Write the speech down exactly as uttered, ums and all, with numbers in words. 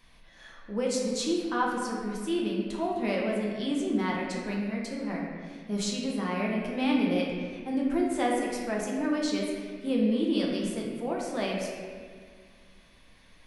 which the chief officer perceiving told her it was an easy matter to bring her to her, if she desired and commanded it. And the princess expressing her wishes, he immediately sent four slaves